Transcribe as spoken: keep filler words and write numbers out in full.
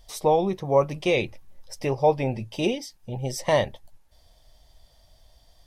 slowly toward the gate, still holding the keys in his hand.